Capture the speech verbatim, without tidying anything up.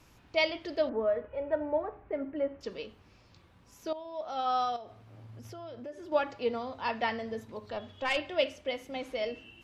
tell it to the world in the most simplest way. So uh, so this is what, you know, I've done in this book. I've tried to express myself